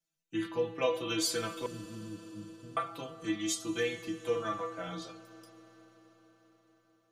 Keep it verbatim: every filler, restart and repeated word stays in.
Il complotto del senatore fatto e gli studenti tornano a casa.